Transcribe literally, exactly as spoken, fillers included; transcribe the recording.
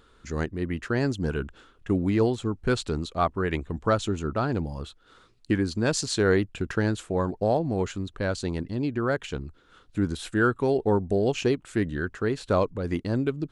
joint may be transmitted to wheels or pistons operating compressors or dynamos, it is necessary to transform all motions passing in any direction through the spherical or bowl-shaped figure traced out by the end of the